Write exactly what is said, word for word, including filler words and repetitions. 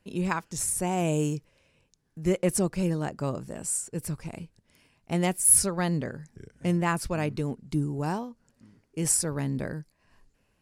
You have to say that it's okay to let go of this. It's okay. And that's surrender. Yeah. And that's what I don't do well, is surrender.